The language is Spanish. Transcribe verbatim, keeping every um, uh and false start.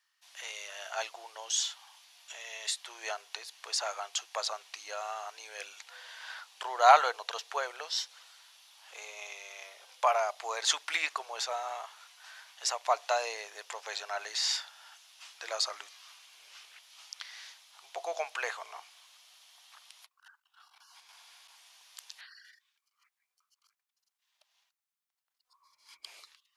eh, algunos eh, estudiantes pues hagan su pasantía a nivel rural o en otros pueblos eh, para poder suplir como esa, esa falta de, de profesionales de la salud. Un poco complejo, ¿no?